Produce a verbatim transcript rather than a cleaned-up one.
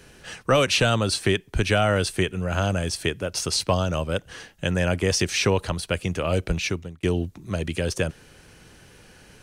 Rohit Sharma's fit, Pujara's fit and Rahane's fit. That's the spine of it. And then I guess if Shaw comes back into open, Shubman Gill maybe goes down.